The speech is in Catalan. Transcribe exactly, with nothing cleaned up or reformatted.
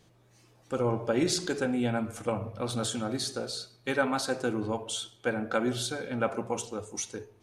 Però el país que tenien enfront els nacionalistes era massa heterodox per encabir-se en la proposta de Fuster.